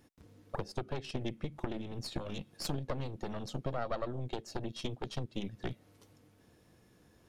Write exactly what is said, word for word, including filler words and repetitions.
Questo pesce di piccole dimensioni solitamente non superava la lunghezza di cinque centimetri.